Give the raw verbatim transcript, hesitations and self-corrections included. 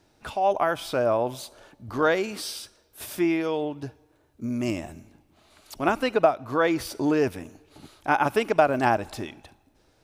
call ourselves grace-filled men. When I think about grace living, I think about an attitude.